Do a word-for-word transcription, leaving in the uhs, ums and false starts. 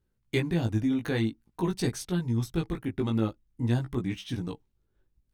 എന്റെ അതിഥികൾക്കായി കുറച്ച് extra news paper കിട്ടുമെന്ന് ഞാൻ പ്രതീക്ഷിച്ചിരുന്നു.